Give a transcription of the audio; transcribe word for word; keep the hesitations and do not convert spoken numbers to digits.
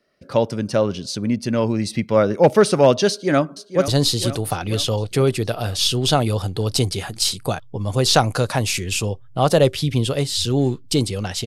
cult of intelligence. So we need to know who these people are. Well, first of all, just, you know, 我真实习读法律的时候，就会觉得呃，实务上有很多见解很奇怪。我们会上课看学说，然后再来批评说，哎，实务见解有哪些？